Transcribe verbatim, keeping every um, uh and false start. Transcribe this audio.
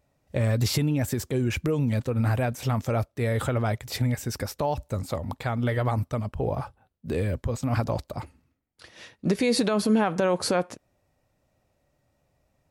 eh, det kinesiska ursprunget och den här rädslan för att det är i själva verket kinesiska staten som kan lägga vantarna på, eh, på sådana här data. Det finns ju de som hävdar också att